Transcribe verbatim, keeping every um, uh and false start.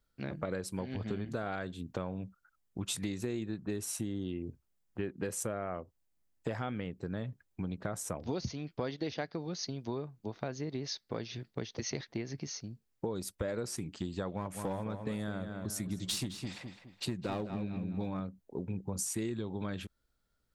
né? Aparece uma uhum. oportunidade. Então, utilize aí desse, de, dessa ferramenta, né? Comunicação. Vou sim, pode deixar que eu vou sim, vou, vou fazer isso, pode, pode ter certeza que sim. Pô, espero assim, que de alguma, alguma forma, forma tenha, tenha conseguido te, te, te dar algum, alguma, algum conselho, alguma ajuda.